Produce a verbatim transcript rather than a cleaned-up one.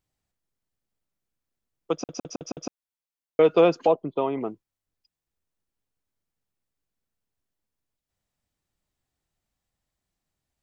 Pode ser, pode ser, pode ser. Eu tô resposta então, hein, mano.